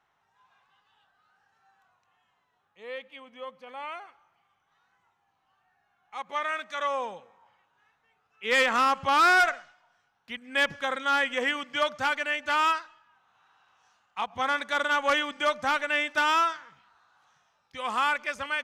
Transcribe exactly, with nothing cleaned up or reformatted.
एक ही उद्योग चला, अपहरण करो। ये यहां पर किडनैप करना यही उद्योग था कि नहीं था? अपहरण करना वही उद्योग था कि नहीं था? त्योहार के समय